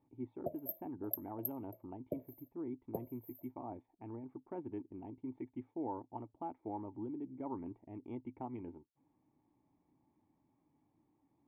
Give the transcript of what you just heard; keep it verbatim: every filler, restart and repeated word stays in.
He served as a senator from Arizona from nineteen fifty-three to nineteen sixty-five and ran for president in nineteen sixty-four on a platform of limited government and anti-communism.